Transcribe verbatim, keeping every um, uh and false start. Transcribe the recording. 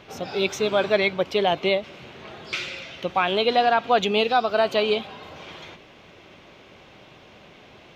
सब एक से बढ़कर एक बच्चे लाते हैं। तो पालने के लिए अगर आपको अजमेर का बकरा चाहिए